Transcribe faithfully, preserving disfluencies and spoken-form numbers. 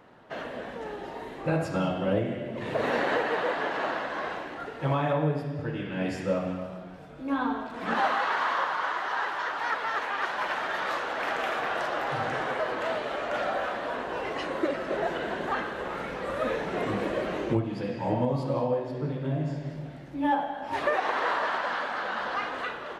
That's not right. Am I always pretty nice, though? No. Would you say almost always pretty nice? No.